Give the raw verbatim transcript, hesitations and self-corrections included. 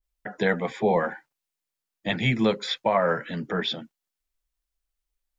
there before, and he looks spar in person.